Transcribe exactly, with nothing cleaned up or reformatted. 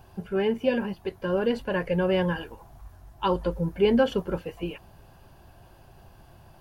influencia a los espectadores para que no vean algo, autocumpliendo su profecía.